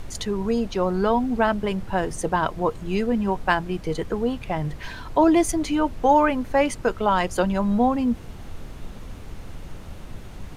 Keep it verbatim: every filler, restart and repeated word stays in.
to read your long rambling posts about what you and your family did at the weekend, or listen to your boring Facebook lives on your morning